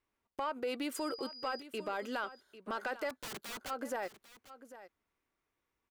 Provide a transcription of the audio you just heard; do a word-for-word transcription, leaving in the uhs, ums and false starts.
Baby food उत्पाद इबाडलां, म्हाका तें परतुवपाक जाय.